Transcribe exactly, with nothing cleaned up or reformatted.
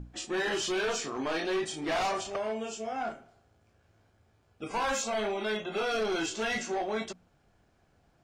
experience this or may need some guidance along this line. The first thing we need to do is teach what we